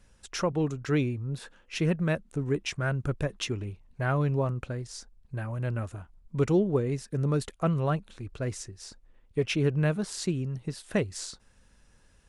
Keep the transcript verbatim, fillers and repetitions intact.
troubled dreams she had met the rich man perpetually, now in one place, now in another, but always in the most unlikely places, yet she had never seen his face.